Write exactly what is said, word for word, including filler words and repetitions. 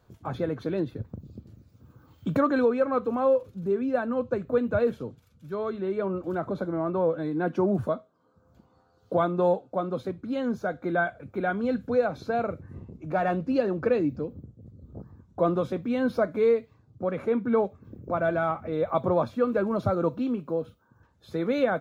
hacia la excelencia. Y creo que el gobierno ha tomado debida nota y cuenta de eso. Yo hoy leía un, unas cosas que me mandó eh, Nacho Bufa. Cuando, cuando se piensa que la, que la miel pueda ser garantía de un crédito, cuando se piensa que, por ejemplo, para la eh, aprobación de algunos agroquímicos se vea